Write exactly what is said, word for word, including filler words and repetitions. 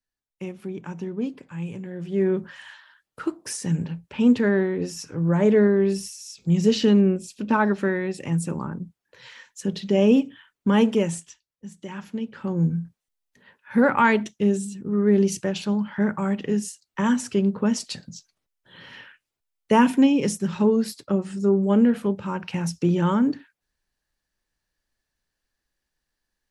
Every other week, I interview cooks and painters, writers, musicians, photographers, and so on. So today, my guest is Daphne Cohn. Her art is really special. Her art is asking questions. Daphne is the host of the wonderful podcast Beyond.